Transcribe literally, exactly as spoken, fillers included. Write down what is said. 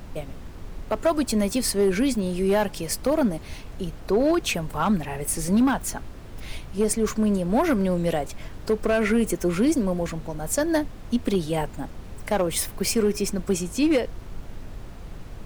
Попробуйте найти в своей жизни ее яркие стороны и то, чем вам нравится заниматься. Если уж мы не можем не умирать, то прожить эту жизнь мы можем полноценно и приятно. Короче, сфокусируйтесь на позитиве.